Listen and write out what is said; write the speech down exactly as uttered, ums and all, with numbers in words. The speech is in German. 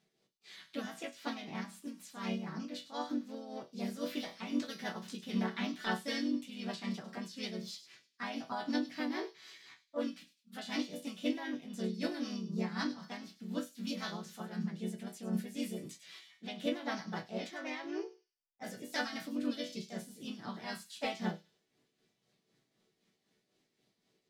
Du hast jetzt von den ersten zwei Jahren gesprochen, wo ja so viele Eindrücke auf die Kinder einprasseln, die sie wahrscheinlich auch ganz schwierig einordnen können. Und wahrscheinlich ist den Kindern in so jungen Jahren auch gar nicht bewusst, wie herausfordernd manche Situationen für sie sind. Wenn Kinder dann aber älter werden, also ist da meine Vermutung richtig, dass es ihnen auch erst später